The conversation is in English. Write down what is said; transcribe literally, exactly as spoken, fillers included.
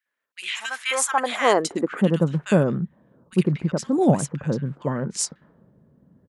We have a fair sum in hand to the credit of the firm. We can pick up some more, I suppose, in Florence.